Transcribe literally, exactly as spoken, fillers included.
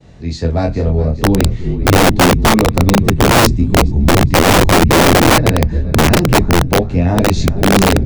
riservati a lavoratori di autoricambio altamente turistico, con molti locali di genere, ma anche con poche aree sicure